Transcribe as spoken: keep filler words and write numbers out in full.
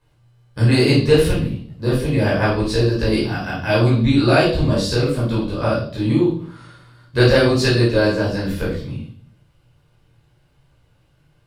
And it, it definitely, definitely, I, I would say that I, I, I will be lie to myself and to to, uh, to you, that I would say that that doesn't affect me.